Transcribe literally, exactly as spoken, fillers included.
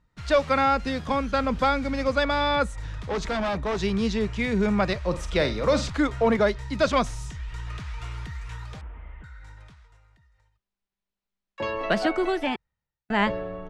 っちゃおうかなという魂胆の番組でございます。お時間はごじにじゅうきゅうふんまでお付き合いよろしくお願いいたします。和食御膳は